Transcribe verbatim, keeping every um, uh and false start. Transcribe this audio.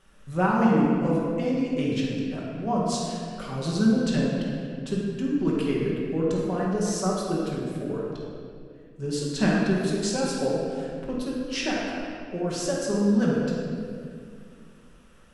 value of any agent at once causes an attempt to duplicate it or to find a substitute for it. This attempt, if successful, puts a check or sets a limit